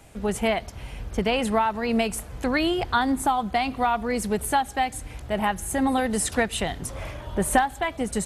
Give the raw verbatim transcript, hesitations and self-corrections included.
was hit. Today's robbery makes three unsolved bank robberies with suspects that have similar descriptions. The suspect is